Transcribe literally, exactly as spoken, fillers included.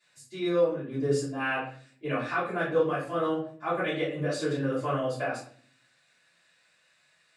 deal. I'm going to do this and that. You know, how can I build my funnel? How can I get investors into the funnel as fast